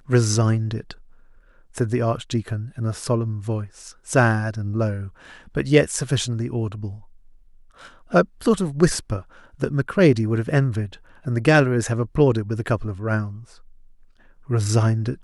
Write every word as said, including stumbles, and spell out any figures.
"Resigned it," said the Archdeacon in a solemn voice, sad and low, but yet sufficiently audible. A sort of whisper that Macready would have envied, and the galleries have applauded with a couple of rounds. "Resigned it,"